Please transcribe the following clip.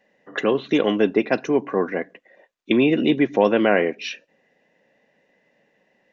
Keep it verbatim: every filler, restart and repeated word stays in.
He worked closely on the Decatur project, immediately before their marriage.